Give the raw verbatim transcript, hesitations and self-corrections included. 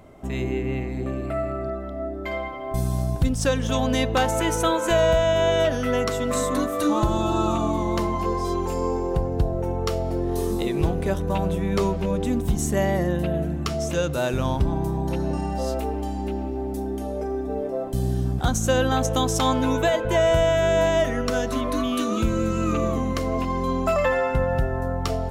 Une seule journée passée sans elle est une souffrance, et mon cœur pendu au bout d'une ficelle se balance. Un seul instant sans nouvelles d'elle me diminue.